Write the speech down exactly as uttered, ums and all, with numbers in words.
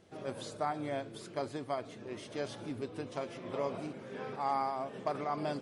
w stanie wskazywać ścieżki, wytyczać drogi, a parlament